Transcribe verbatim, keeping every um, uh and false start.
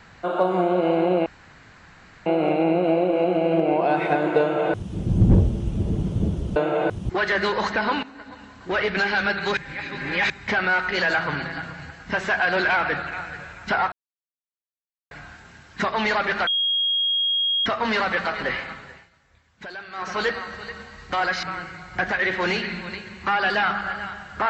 وجدوا أختهم وابنها مذبوح كما قيل لهم، فسألوا العابد فأمر بقتله فأمر بقتله فلما صلب قال: أتعرفني؟ قال: لا.